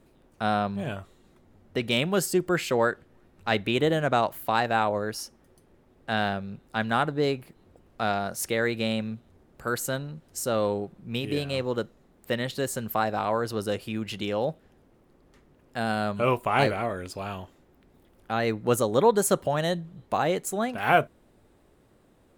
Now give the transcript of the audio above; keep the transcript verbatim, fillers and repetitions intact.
Um, yeah. The game was super short. I beat it in about five hours. Um, I'm not a big uh, scary game person, so me yeah. being able to finish this in five hours was a huge deal. Um, oh, five I, hours! Wow. I was a little disappointed by its length. That